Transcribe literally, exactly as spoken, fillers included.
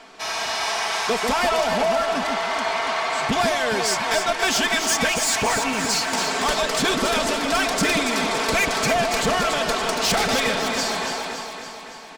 The final horn blares, and the Michigan State Spartans are the two thousand nineteen Big Ten Tournament champions.